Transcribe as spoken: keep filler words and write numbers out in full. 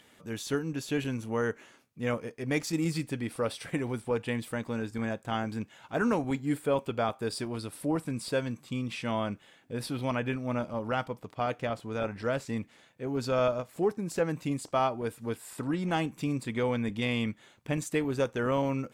There's certain decisions where, you know, it, it makes it easy to be frustrated with what James Franklin is doing at times. And I don't know what you felt about this. It was a fourth and seventeen, Sean. This was one I didn't want to uh, wrap up the podcast without addressing. It was a fourth and seventeen spot with, with three nineteen to go in the game. Penn State was at their own